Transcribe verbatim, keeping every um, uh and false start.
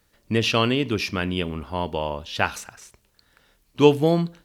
نشانه دشمنی اونها با شخص هست. دوم،